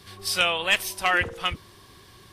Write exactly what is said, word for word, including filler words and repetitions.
So let's start pumping.